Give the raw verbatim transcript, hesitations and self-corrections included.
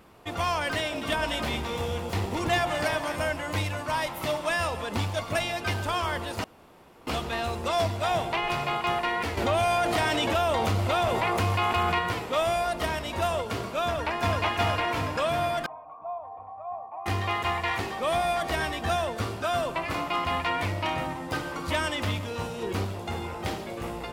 A boy named Johnny B. Good, who never ever learned to read or write so well, but he could play a guitar just the bell. Go, go. Go, Johnny, go, go. Go, Johnny, go, go, go. Go, go, Johnny, go, go. Johnny B. Good.